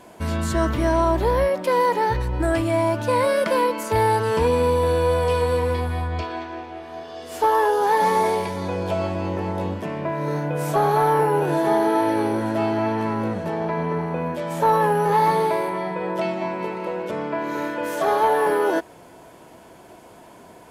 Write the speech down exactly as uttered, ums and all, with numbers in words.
저 별을 따라 너에게 갈 테니 Far away, far away, far away, far away.